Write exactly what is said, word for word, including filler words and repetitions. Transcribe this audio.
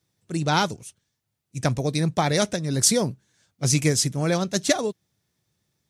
privados y tampoco tienen pareo hasta en elección. Así que si tú no levantas chavos,